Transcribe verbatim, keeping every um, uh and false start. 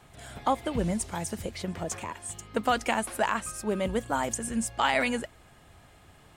of the Women's Prize for Fiction podcast, the podcast that asks women with lives as inspiring as